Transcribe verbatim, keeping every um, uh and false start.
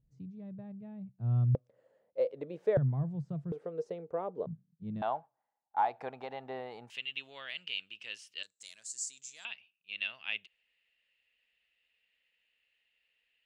C G I bad guy. Um, it, to be fair, Marvel suffers from the same problem. You know, I couldn't get into Infinity War Endgame because uh, Thanos is C G I. You know, I.